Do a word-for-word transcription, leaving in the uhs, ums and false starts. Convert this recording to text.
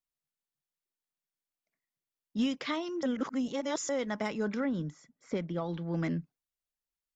"You came to look the other certain about your dreams," said the old woman.